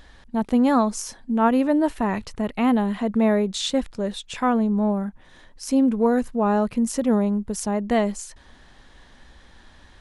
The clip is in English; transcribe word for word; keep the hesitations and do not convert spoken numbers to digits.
Nothing else, not even the fact that Anna had married shiftless Charlie Moore, seemed worthwhile considering beside this.